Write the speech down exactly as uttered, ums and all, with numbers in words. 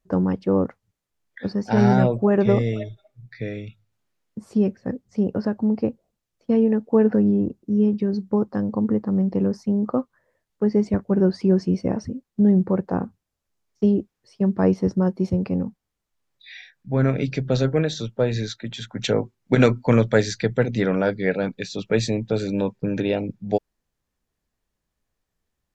mayor. O sea, si hay un Ah, ok, acuerdo, ok. sí, exacto, sí, o sea, como que si hay un acuerdo y, y ellos votan completamente los cinco, pues ese acuerdo sí o sí se hace, no importa si cien países más dicen que no. Bueno, ¿y qué pasa con estos países que yo he escuchado? Bueno, con los países que perdieron la guerra, estos países entonces no tendrían voz.